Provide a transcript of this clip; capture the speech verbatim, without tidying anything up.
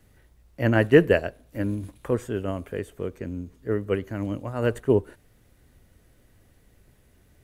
And I did that and posted it on Facebook, and everybody kind of went, wow, that's cool.